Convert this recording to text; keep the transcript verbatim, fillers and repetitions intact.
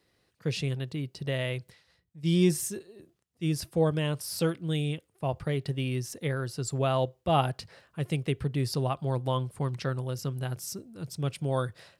Christianity today. These these formats certainly fall prey to these errors as well, but I think they produce a lot more long-form journalism that's that's much more